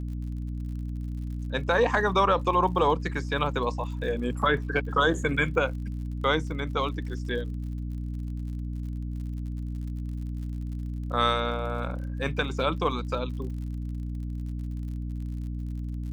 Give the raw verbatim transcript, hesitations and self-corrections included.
انت اي حاجه في دوري ابطال اوروبا لو قلت كريستيانو هتبقى صح يعني. كويس كويس ان انت كويس ان انت قلت كريستيانو. آه... انت اللي سالته ولا اتسالته؟